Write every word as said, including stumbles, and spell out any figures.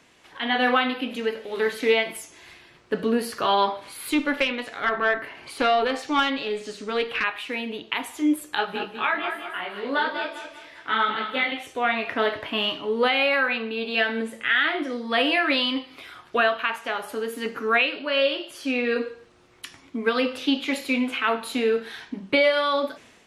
Another one you can do with older students, the Blue Skull, super famous artwork. So this one is just really capturing the essence of the, of the artist. I love it. Um, again, exploring acrylic paint, layering mediums, and layering oil pastels. So this is a great way to really teach your students how to build